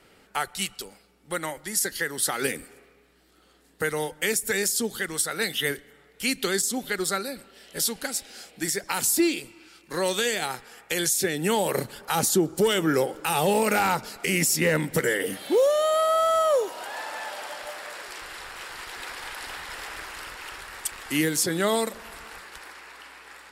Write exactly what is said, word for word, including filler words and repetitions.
a Quito. Bueno, dice Jerusalén, pero este es su Jerusalén. Quito es su Jerusalén, es su casa. Dice: así rodea el Señor a su pueblo, ahora y siempre. ¡Uh! Y el Señor